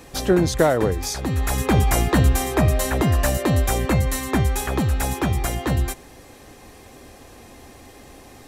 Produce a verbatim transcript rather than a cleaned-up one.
Western Skyways.